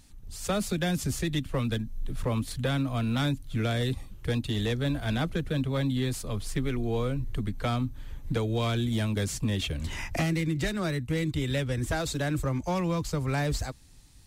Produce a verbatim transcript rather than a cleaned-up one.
South Sudan seceded from the from Sudan on ninth of July twenty eleven, and after twenty-one years of civil war, to become the world's youngest nation. And in January twenty eleven, South Sudan, from all walks of life,